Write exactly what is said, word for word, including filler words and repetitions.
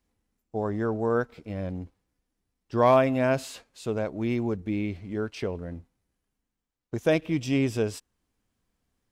for your work in drawing us so that we would be your children. We thank you, Jesus,